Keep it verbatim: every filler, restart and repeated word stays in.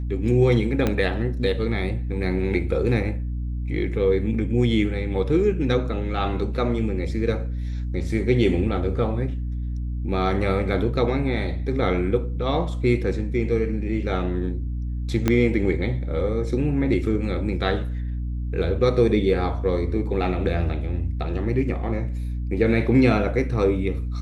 được mua những cái đồng đạn đẹp hơn này, đồng đạn điện tử này, rồi được mua nhiều này, mọi thứ đâu cần làm thủ công như mình ngày xưa đâu. Ngày xưa cái gì mình cũng làm thủ công hết, mà nhờ làm thủ công á nghe, tức là lúc đó khi thời sinh viên tôi đi làm sinh viên tình nguyện ấy ở xuống mấy địa phương ở miền Tây, là lúc đó tôi đi về học rồi tôi còn làm đồng đàn tặng tặng cho mấy đứa nhỏ nữa. Thì do này cũng nhờ là cái thời